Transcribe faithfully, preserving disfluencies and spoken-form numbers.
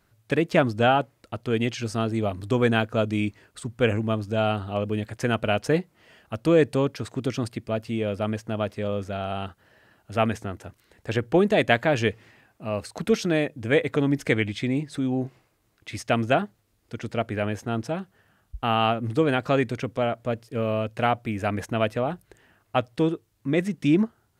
Tretia mzda, a to je niečo, čo sa nazýva mzdové náklady, superhrubá mzda alebo nejaká cena práce. A to je to, čo v skutočnosti platí zamestnávateľ za zamestnanca. Takže pointa je taká, že skutočné dve ekonomické veličiny sú čistá mzda, to, čo trápi zamestnanca, a mzdové náklady, to, čo trápi zamestnávateľa. A to medzi tým